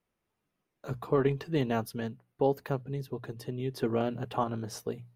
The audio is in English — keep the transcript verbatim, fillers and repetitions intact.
According to the announcement, both companies will continue to run autonomously.